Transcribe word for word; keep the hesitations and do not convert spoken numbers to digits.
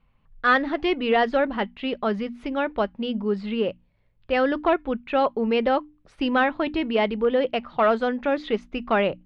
আনহাতে বিৰাজৰ ভাতৃ অজিত সিঙৰ পত্নী গুজৰিয়ে তেওঁলোকৰ পুত্ৰ উমেদক সীমাৰ সৈতে বিয়া দিবলৈ এক ষড়যন্ত্ৰৰ সৃষ্টি কৰে।